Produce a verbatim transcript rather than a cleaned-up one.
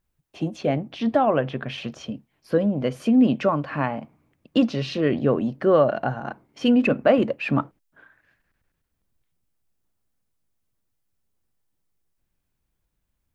提前知道了这个事情，所以你的心理状态一直是有一个呃心理准备的，是吗？